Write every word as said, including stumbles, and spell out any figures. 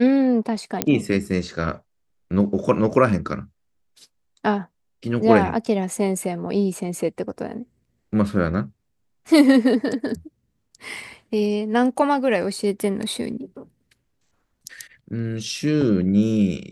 うん、確かに。いい先生しかの残残らへんから。あ、生きじゃあ、残れへん。アキラ先生もいい先生ってことだね。まあ、そうやな。えー、何コマぐらい教えてんの、週に？うん、週に